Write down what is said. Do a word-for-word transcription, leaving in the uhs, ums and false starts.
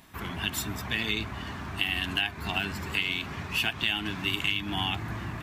from Hudson's Bay, and that caused a shutdown of the A M O C